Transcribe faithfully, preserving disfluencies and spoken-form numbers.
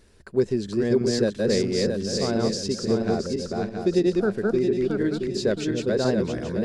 With his grim set face and silent secret habits, fitted perfectly to Peter's conception of a dynamo.